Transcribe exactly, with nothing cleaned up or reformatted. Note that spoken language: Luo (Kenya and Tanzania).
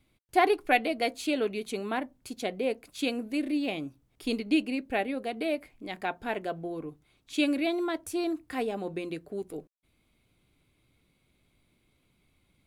tarik pradek gachiel odiechieng' mar tich adek, chieng' dhi rieny kind digri prariyo gadek nyaka apar gaboro. Chieng' rieny matin ka yamo bende kutho.